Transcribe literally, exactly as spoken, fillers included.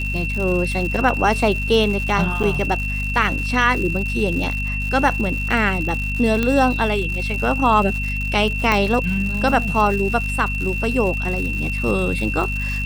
ไงเธอฉันก็แบบว่าใช้เกณฑ์ในกาอ๋รคุยกับแบบต่างชาติหรือบางทีอย่างเงี้ยก็แบบเหมือนอ่านแบบเนื้อเรื่องอะไรอย่างเงี้ยฉันก็พอแบบไกลๆแล้วอืก็แบบพอมรู้แบบศัพท์รู้ประโยคอะไรอย่างเงี้ยเธอฉันก็